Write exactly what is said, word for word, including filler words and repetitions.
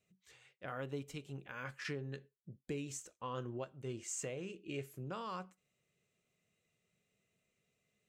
Are they taking action based on what they say? If not,